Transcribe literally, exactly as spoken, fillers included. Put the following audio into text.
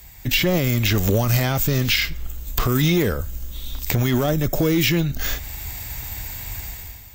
change of one half inch per year. Can we write an equation